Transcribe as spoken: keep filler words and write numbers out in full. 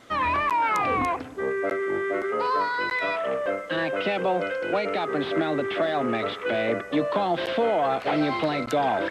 Uh, Kibble, wake up and smell the trail mix, babe. You call four when you play golf.